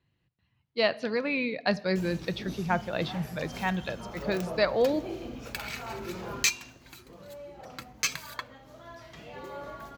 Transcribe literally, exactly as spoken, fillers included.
Yeah, it's a really, I suppose, a, a tricky calculation for those candidates because they're all